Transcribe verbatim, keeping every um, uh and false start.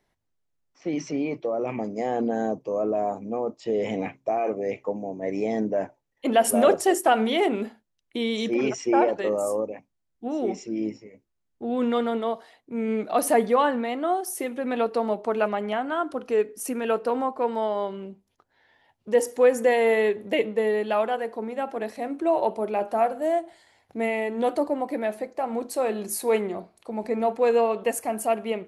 Sí, sí, todas las mañanas, todas las noches, en las tardes, como merienda. En las Claro, noches también. Y, y por sí, las sí, a toda tardes. hora. Sí, Uh. sí, sí. Uh, no, no, no. Mm, o sea, yo al menos siempre me lo tomo por la mañana porque si me lo tomo como mm, después de, de- de la hora de comida, por ejemplo, o por la tarde, me noto como que me afecta mucho el sueño, como que no puedo descansar bien.